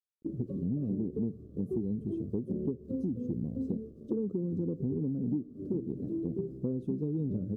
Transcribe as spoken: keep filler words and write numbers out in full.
迎来路面，但四人就选择组队继续冒险。这让渴望交到朋友的麦路特别感动。后来学校院长还